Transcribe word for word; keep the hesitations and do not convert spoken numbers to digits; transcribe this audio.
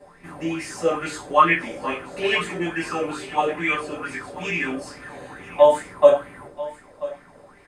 the service quality, or it claims to give the service quality or service experience of a